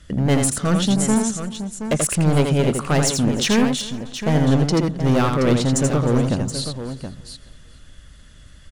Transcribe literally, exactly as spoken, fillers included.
men's consciences, excommunicated Christ from the church, and limited the operations of the Holy Ghost.